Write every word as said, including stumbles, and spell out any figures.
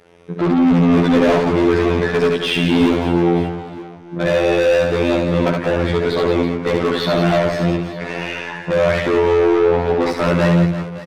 É, bem bacana ver o pessoal bem profissional, assim. Eu acho que eu vou gostar daí.